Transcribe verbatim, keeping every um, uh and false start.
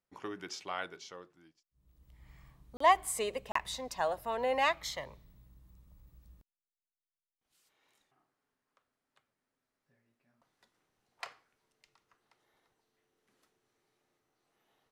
included slide that showed the... Let's see the caption telephone in action.